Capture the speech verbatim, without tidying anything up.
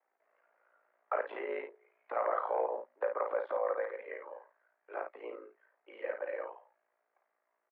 Allí trabajó de profesor de griego, latín y hebreo.